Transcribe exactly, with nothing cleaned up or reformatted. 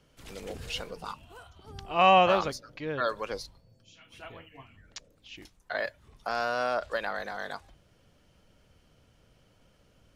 and then we'll crescendo that. Oh, that um, was a good. Or what is? Yeah. Shoot. All right. Uh, right now, right now, right now.